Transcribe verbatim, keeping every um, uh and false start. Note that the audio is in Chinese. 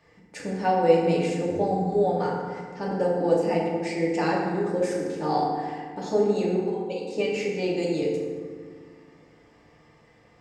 称它为美食荒漠嘛。他们的国菜就是炸鱼和薯条，然后你如果每天吃这个也